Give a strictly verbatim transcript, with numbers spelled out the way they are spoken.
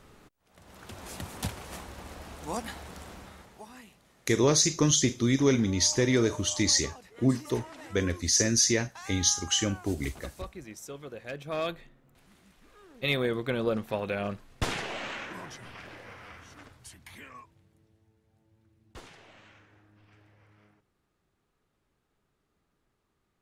Quedó así constituido el Ministerio de Justicia, Culto, Beneficencia e Instrucción Pública. Anyway, we're gonna let him fall down.